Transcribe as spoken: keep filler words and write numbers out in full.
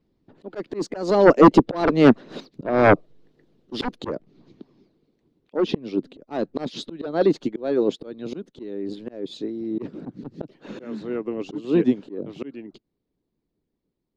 Ну, как ты и сказал, эти парни э, жидкие. Очень жидкие. А, это наша студия аналитики говорила, что они жидкие, извиняюсь, и... Я думаю, жиденькие. Жиденькие.